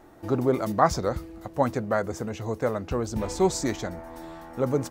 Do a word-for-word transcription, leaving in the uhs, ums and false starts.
Goodwill Ambassador, appointed by the Saint Lucia Hotel and Tourism Association, Levens